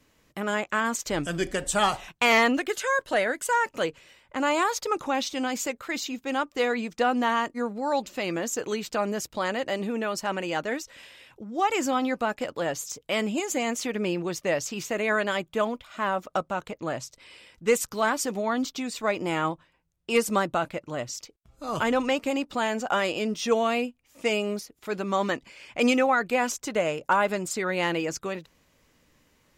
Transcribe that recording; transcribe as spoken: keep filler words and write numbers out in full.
And I asked him... And the guitar. And the guitar player, exactly. And I asked him a question. I said, Chris, you've been up there, you've done that, you're world famous, at least on this planet, and who knows how many others. What is on your bucket list? And his answer to me was this. He said, Erin, I don't have a bucket list. This glass of orange juice right now is my bucket list. Oh. I don't make any plans. I enjoy things for the moment. And you know, our guest today, Ivan Siriani, is going to...